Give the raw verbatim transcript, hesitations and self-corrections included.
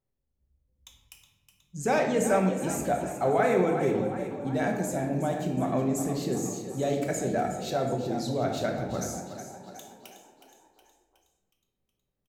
Za a iya samun iska a wayewar gari idan aka samu makin ma'aunin Celsius ya yi ƙasa da sha bakwai zuwa sha takwas.